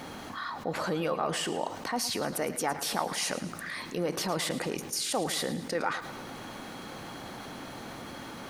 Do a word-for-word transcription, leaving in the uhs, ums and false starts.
我朋友告诉我，他喜欢在家跳绳，因为跳绳可以瘦身，对吧？